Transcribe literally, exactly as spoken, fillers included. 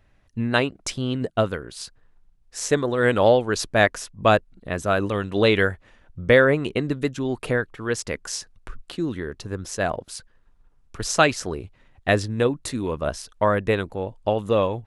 nineteen others, similar in all respects, but, as I learned later, bearing individual characteristics peculiar to themselves, precisely as no two of us are identical, although,